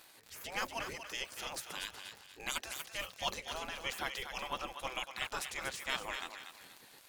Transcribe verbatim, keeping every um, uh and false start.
Singapore ভিত্তিক সংস্থা nut still অধিগ্রহণের বিষয়টি অনুমোদন করল টাটা স্টিলের শেয়ারহোল্ডার।